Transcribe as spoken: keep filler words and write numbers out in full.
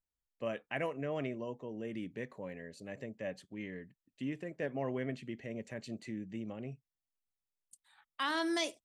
but I don't know any local lady Bitcoiners, and I think that's weird. Do you think that more women should be paying attention to the money? Um,